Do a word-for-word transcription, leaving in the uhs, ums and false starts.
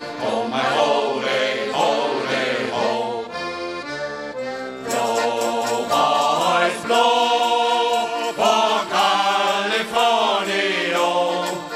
Oh my holy, holy, ho. Blow, boys, blow for California.